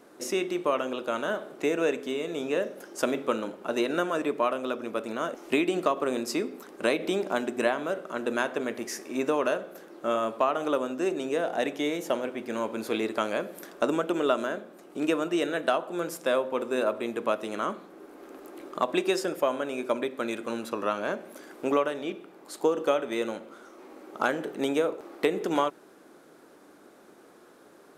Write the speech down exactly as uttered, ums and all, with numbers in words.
S A T பாடங்களுக்கான தேர்வு அறிக்கையை நீங்கள் சப்மிட் பண்ணணும். அது என்ன மாதிரி பாடங்கள் அப்படின்னு பார்த்தீங்கன்னா reading comprehensive, writing and grammar and mathematics இதோட பாடங்களை வந்து நீங்கள் அறிக்கையை சமர்ப்பிக்கணும் அப்படின்னு சொல்லியிருக்காங்க. அது மட்டும் இல்லாமல் இங்கே வந்து என்ன டாக்குமெண்ட்ஸ் தேவைப்படுது அப்படின்ட்டு பார்த்தீங்கன்னா அப்ளிகேஷன் ஃபார்மை நீங்கள் கம்ப்ளீட் பண்ணியிருக்கணும்னு சொல்கிறாங்க. உங்களோட நீட் ஸ்கோர் கார்டு வேணும் அண்ட் நீங்கள் டென்த்து மார்க்